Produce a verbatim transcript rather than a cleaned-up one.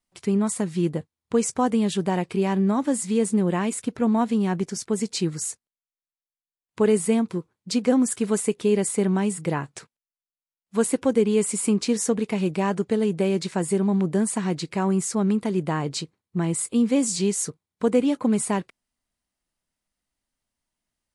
em nossa vida, pois podem ajudar a criar novas vias neurais que promovem hábitos positivos. Por exemplo, digamos que você queira ser mais grato. Você poderia se sentir sobrecarregado pela ideia de fazer uma mudança radical em sua mentalidade, mas, em vez disso, poderia começar